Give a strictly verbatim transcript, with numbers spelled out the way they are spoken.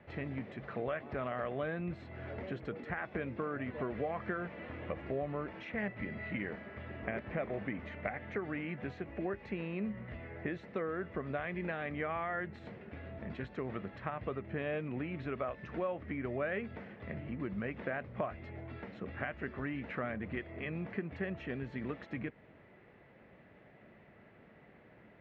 Continue to collect on our lens. Just a tap-in birdie for Walker, a former champion here at Pebble Beach. Back to Reed, this at fourteen, his third from ninety-nine yards, and just over the top of the pin, leaves it about twelve feet away, and he would make that putt. So Patrick Reed trying to get in contention as he looks to get